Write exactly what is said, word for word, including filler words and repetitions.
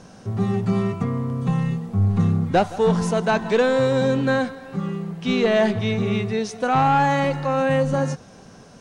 Da força da grana que ergue e destrói coisas